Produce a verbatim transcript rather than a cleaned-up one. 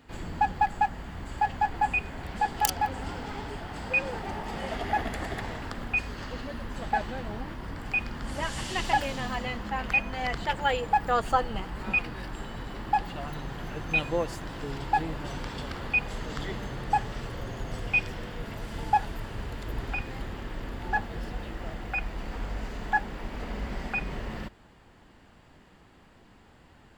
لا احنا خليناها لان كان شغله توصلنا. عندنا بوست